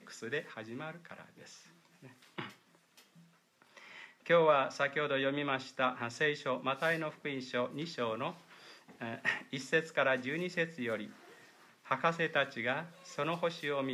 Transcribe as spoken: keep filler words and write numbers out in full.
X で始まるからです、ね、今日は先ほど読みました聖書マタイの福音書に章のいっ節からじゅうに節より、博士たちがその星を見